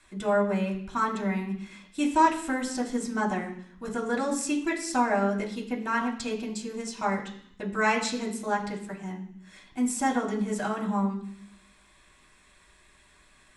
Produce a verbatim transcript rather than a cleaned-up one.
the doorway, pondering, he thought first of his mother, with a little secret sorrow that he could not have taken to his heart, the bride she had selected for him, and settled in his own home.